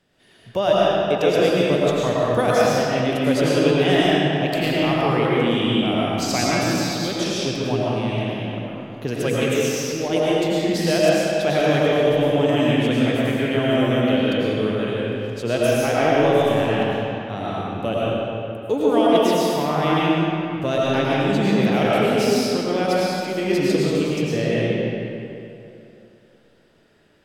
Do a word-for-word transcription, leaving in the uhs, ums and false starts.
But it does make the buttons hard to press, and you press it with an N. I can't operate the um, silence switch with one hand, because it's like it's slightly too recessed, so I have to like go with one hand and use like my fingernail and to over it. So that's, I, I love that. Um, but overall, it's fine, but I've been using it without a case for the last few days, and so looking today.